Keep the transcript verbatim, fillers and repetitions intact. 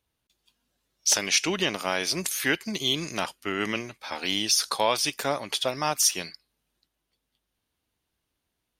Seine Studienreisen führten ihn nach Böhmen, Paris, Korsika und Dalmatien.